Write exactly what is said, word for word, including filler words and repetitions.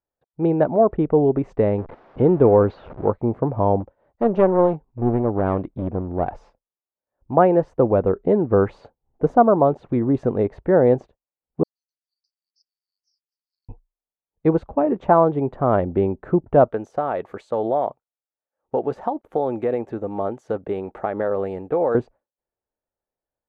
mean that more people will be staying indoors, working from home, and generally moving around even less. Minus the weather inverse, the summer months we recently experienced, it was quite a challenging time being cooped up inside for so long. What was helpful in getting through the months of being primarily indoors